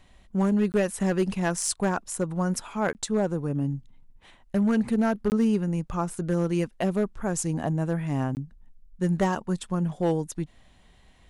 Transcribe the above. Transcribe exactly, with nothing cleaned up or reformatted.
One regrets having cast scraps of one's heart to other women, and one cannot believe in the possibility of ever pressing another hand than that which one holds between